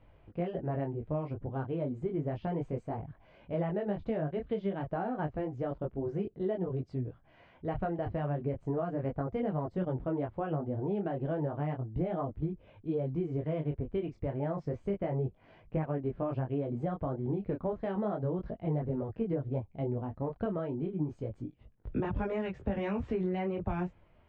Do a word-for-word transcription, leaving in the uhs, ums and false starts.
pour lequel Mme Desforges pourra réaliser les achats nécessaires. Elle a même acheté un réfrigérateur afin d'y entreposer la nourriture. La femme d'affaires valgatinoise avait tenté l'aventure une première fois l'an dernier, malgré un horaire bien rempli, et elle désirait répéter l'expérience cette année. Carole Desforges a réalisé en pandémie que, contrairement à d'autres, elle n'avait manqué de rien. Elle nous raconte comment est née l'initiative. Ma première expérience, c'est l'année passée.